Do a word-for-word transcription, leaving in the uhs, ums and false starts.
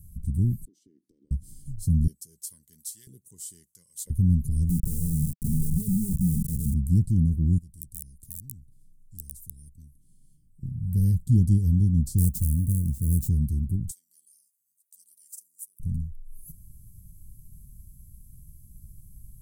pilotprojekter, eller sådan lidt uh, tangentielle projekter, og så kan man gradvist gøre det. Er der vi virkelig inde og rode ved det, der er kernen i jeres forretning? Hvad giver det anledning til at tanker i forhold til, om det er en god ting, eller giver det ekstra udfordringer?